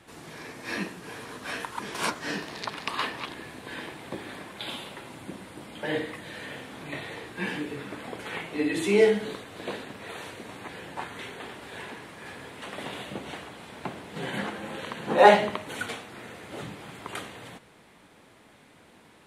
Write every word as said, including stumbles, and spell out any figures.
Did you see it? Eh?